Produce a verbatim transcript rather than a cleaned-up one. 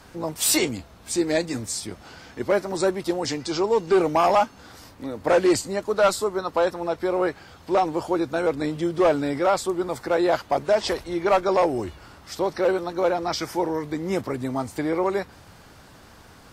Ну, всеми, всеми одиннадцатью. И поэтому забить им очень тяжело, дыр мало, пролезть некуда особенно, поэтому на первый план выходит, наверное, индивидуальная игра, особенно в краях, подача и игра головой. Что, откровенно говоря, наши форварды не продемонстрировали.